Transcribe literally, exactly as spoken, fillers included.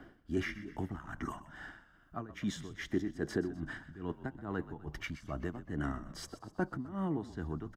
jež ji ovládlo. Ale číslo čtyřicet sedm bylo tak daleko od čísla devatenáct a tak málo se ho dotklo,